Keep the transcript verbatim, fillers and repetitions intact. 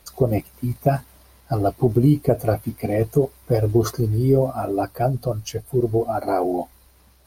konektita al la publika trafikreto per buslinio al la kantonĉefurbo Araŭo.